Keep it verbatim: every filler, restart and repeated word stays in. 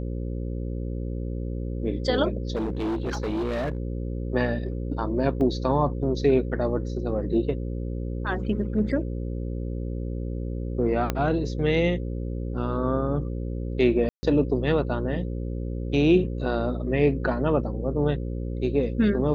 बिल्कुल, चलो। चलो ठीक है, सही है यार। मैं हाँ, मैं पूछता हूँ अब तुमसे एक फटाफट से सवाल, ठीक है? हाँ ठीक है, पूछो। तो यार इसमें अ, ठीक है, चलो तुम्हें बताना है कि अ, मैं एक गाना बताऊंगा तुम्हें, ठीक है? हम्म। तुम्हें